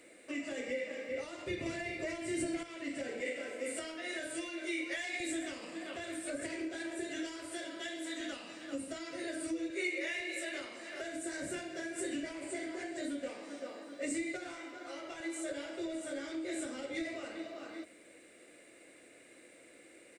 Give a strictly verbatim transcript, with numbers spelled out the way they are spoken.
चाहिए आपकी बोले कौन सी सजा आनी चाहिए इस्लाम रसूल की एक ही सजा तन तन से जुदा सर तन से जुदा उस्ताद रसूल की एक ही सजा तन सर तन से जुदा सर तन से जुदा इसी तरह आप अलैहिस्सलातु वस्सलाम के सहाबियों पर